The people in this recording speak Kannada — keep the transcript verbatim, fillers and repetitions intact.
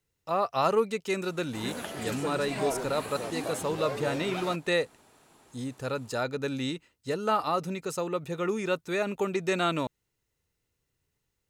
ಆ ಆರೋಗ್ಯ ಕೇಂದ್ರದಲ್ಲಿ ಎಂ.ಆರ್.ಐ.ಗೋಸ್ಕರ ಪ್ರತ್ಯೇಕ ಸೌಲಭ್ಯನೇ ಇಲ್ವಂತೆ. ಈ ಥರದ್ ಜಾಗದಲ್ಲಿ ಎಲ್ಲಾ ಆಧುನಿಕ ಸೌಲಭ್ಯಗಳೂ ಇರತ್ವೆ ಅನ್ಕೊಂಡಿದ್ದೆ ನಾನು.